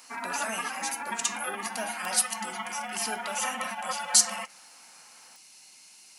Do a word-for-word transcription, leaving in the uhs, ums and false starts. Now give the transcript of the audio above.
дулаан их харалт өгч өөртөө хааж битгийтэл илүү дулаан байх боломжтой.